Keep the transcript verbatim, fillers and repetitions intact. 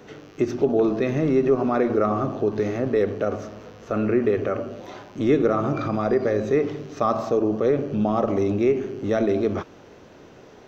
इसको बोलते हैं, ये जो हमारे ग्राहक होते हैं डेब्टर्स, सन्ड्री डेटर, ये ग्राहक हमारे पैसे सात सौ रुपये मार लेंगे या लेके भाग